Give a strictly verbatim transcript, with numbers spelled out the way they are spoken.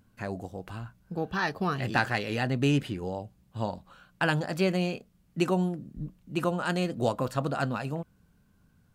还有五趴，五趴会看戏，大概会安尼买票哦，吼，啊人啊，这呢，你讲你讲安尼外国差不多安怎？伊讲